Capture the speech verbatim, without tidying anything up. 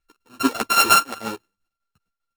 die Aktie erhalten.